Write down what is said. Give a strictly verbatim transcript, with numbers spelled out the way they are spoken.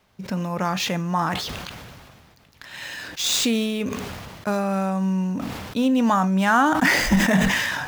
în orașe mari. Și um, inima mea